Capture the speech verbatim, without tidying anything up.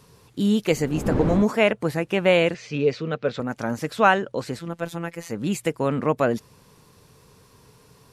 y que se vista como mujer, pues hay que ver si es una persona transexual o si es una persona que se viste con ropa del